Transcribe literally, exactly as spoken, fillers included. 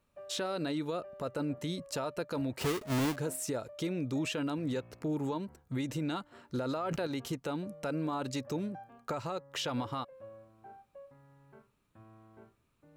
ಶ ನೈವ ಪತಂತಿ ಚಾತಕಮುಖೇ ಮೇಘಸ್ಯ ಕಿಂ ದೂಷಣಂ ಯತ್ಪೂರ್ವಂ ವಿಧಿನ ಲಲಾಟಲಿಖಿತಂ ತನ್ಮಾರ್ಜಿತುಂ ಕಃ ಕ್ಷಮಃ.